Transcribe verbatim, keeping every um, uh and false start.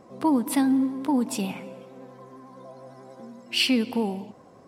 不增不减。是故